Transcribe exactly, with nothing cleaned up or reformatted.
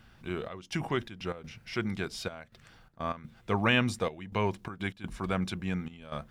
I was too quick to judge. Shouldn't get sacked. Um, the Rams, though, we both predicted for them to be in the uh,